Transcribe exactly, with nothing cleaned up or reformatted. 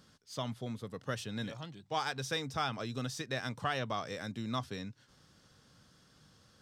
some forms of oppression, innit? Yeah, one hundred. But at the same time, are you going to sit there and cry about it and do nothing?